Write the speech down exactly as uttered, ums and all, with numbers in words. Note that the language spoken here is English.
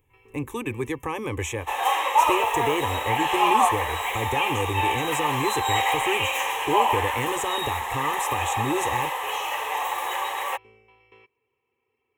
included with your Prime membership. Stay up to date on everything newsworthy by downloading the Amazon Music app for free, or go to amazon dot com slash news ad.